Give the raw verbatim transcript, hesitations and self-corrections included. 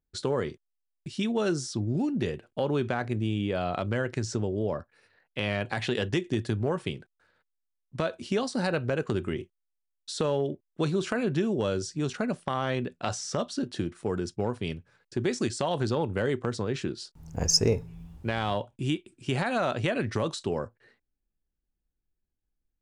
story. He was wounded all the way back in the uh, American Civil War and actually addicted to morphine. But he also had a medical degree. So what he was trying to do was he was trying to find a substitute for this morphine to basically solve his own very personal issues. I see. Now, he he had a he had a drugstore